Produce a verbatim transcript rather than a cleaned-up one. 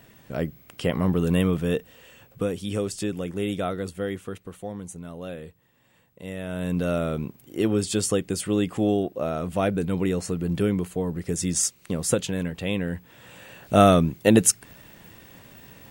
I can't remember the name of it, but he hosted like Lady Gaga's very first performance in L A, and um, it was just like this really cool uh, vibe that nobody else had been doing before because he's, you know, such an entertainer, um, and it's